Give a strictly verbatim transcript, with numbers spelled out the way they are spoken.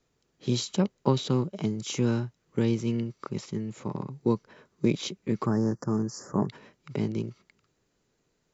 his job also ensures raising for work which requires tons from